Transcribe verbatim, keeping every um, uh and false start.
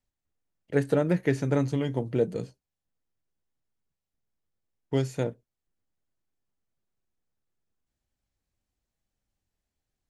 Restaurantes que se entran solo incompletos. Puede ser.